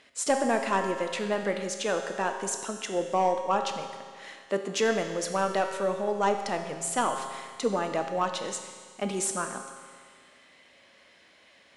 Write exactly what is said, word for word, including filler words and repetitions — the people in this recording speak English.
Stepan Arkadyevitch remembered his joke about this punctual bald watchmaker, that the German was wound up for a whole lifetime himself to wind up watches, and he smiled.